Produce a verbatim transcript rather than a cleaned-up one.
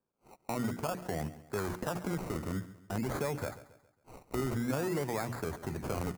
On the platform, there is custom equipment and a shelter. There is no level access to the terminal.